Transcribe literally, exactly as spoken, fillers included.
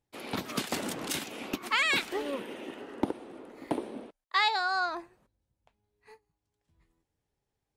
아유.